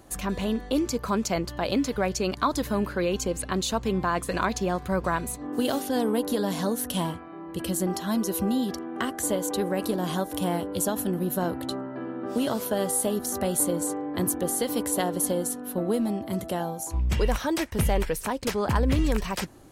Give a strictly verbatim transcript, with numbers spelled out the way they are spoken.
campaign into content by integrating out-of-home creatives and shopping bags in R T L programs. We offer regular healthcare because in times of need, access to regular healthcare is often revoked. We offer safe spaces and specific services for women and girls. With one hundred percent recyclable aluminium packaging.